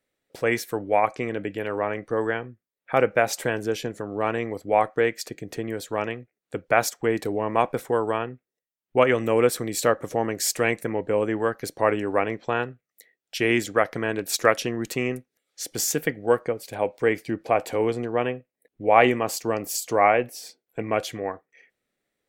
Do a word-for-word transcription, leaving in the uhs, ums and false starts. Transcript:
place for walking in a beginner running program, how to best transition from running with walk breaks to continuous running, the best way to warm up before a run, what you'll notice when you start performing strength and mobility work as part of your running plan, Jay's recommended stretching routine, specific workouts to help break through plateaus in your running, why you must run strides, and much more.